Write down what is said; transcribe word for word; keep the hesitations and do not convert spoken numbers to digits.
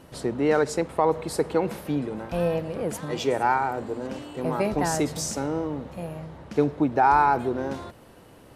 O C D, elas sempre falam que isso aqui é um filho, né? É mesmo. É gerado, né? Tem uma é concepção, é. tem um cuidado, né?